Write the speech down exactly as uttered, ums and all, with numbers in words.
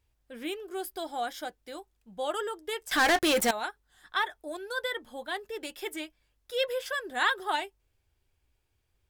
ঋণগ্রস্ত হওয়া সত্ত্বেও বড়লোকদের ছাড়া পেয়ে যাওয়া আর অন্যদের ভোগান্তি দেখে যে কি ভীষণ রাগ হয়!